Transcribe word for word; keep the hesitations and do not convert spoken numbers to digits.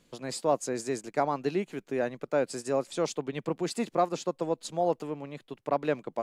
Важная ситуация здесь для команды Liquid, и они пытаются сделать все, чтобы не пропустить. Правда, что-то вот с Молотовым у них тут проблемка